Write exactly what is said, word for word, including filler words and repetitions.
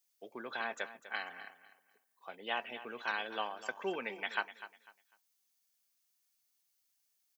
โอ้คุณลูกค้าจะอ่าขออนุญาตให้คุณลูกค้ารอสักครู่หนึ่งนะครับ